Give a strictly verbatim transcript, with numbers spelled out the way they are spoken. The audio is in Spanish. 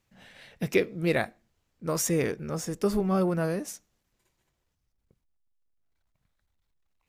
Es que, mira, no sé, no sé, ¿tú has fumado alguna vez?